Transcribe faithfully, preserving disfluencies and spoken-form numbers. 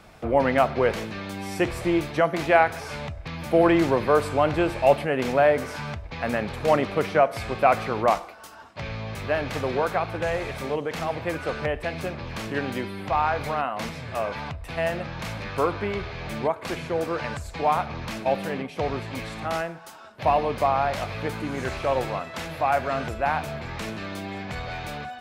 Warming up with sixty jumping jacks, forty reverse lunges, alternating legs, and then twenty push-ups without your ruck. Then for the workout today, it's a little bit complicated, so pay attention. You're gonna do five rounds of ten burpee, ruck to shoulder, and squat, alternating shoulders each time, followed by a fifty meter shuttle run. Five rounds of that.